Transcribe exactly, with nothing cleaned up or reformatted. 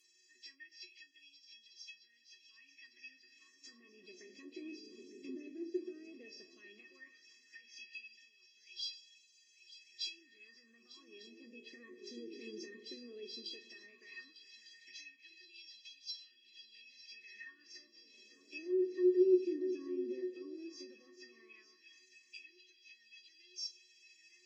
Domestic companies can discover supplying companies from many different countries and diversify their supply network by seeking cooperation. Changes in the volume can be tracked through the transaction relationship diagram between companies based on the latest data analysis, and the company can design their own suitable scenario